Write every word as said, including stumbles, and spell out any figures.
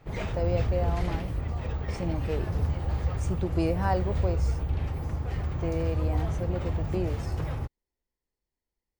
te había quedado mal, sino que si tú pides algo, pues te deberían hacer lo que tú pides.